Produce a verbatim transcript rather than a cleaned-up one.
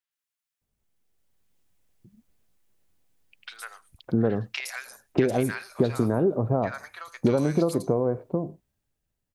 Claro. Claro. Que al, que Que al, final, que o al sea, final, o yo sea, también creo que yo todo también creo que esto, todo esto